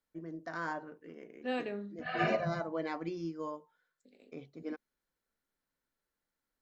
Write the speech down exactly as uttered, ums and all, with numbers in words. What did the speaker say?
alimentar, eh, que Claro. les pudiera dar buen abrigo, Sí. este, que no